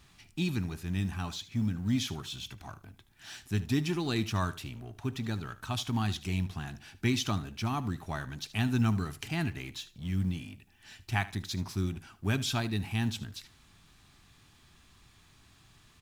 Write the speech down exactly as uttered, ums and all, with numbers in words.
Even with an in-house human resources department, the digital H R team will put together a customized game plan based on the job requirements and the number of candidates you need. Tactics include website enhancements,